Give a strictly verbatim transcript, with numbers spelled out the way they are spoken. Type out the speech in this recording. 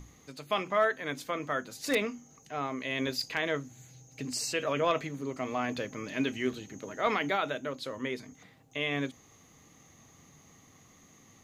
It's a fun part, and it's a fun part to sing, um, and it's kind of considered, like a lot of people who look online type in the end of eulogy, people are like, oh my god, that note's so amazing. And it's